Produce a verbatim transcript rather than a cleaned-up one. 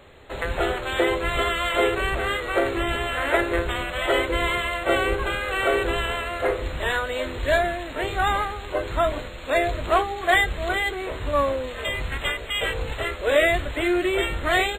Down in Jersey on the coast, where the old Atlantic flows, where the beauty